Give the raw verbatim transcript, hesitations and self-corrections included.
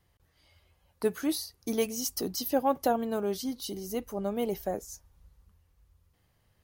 De plus, il existe différentes terminologies utilisées pour nommer les phases.